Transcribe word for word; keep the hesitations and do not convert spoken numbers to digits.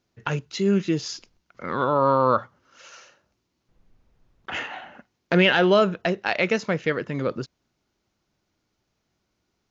I do just. Uh, I mean, I love. I, I guess my favorite thing about this